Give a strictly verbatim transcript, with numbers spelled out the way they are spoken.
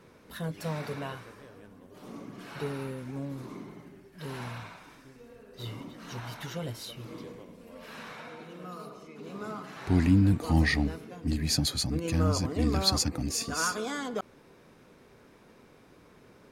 printemps de ma... de mon... de... Zut, j'oublie toujours la suite. Pauline Grandjean, mille huit cent soixante-quinze à mille neuf cent cinquante-six.